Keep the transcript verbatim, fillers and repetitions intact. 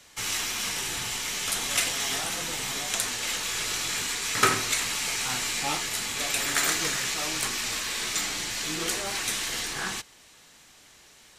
Hả?